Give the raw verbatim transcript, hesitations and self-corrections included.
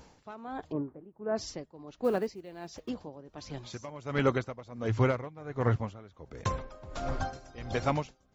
Fama en películas como Escuela de Sirenas y Juego de Pasiones. Sepamos también lo que está pasando ahí fuera. Ronda de corresponsales COPE. Empezamos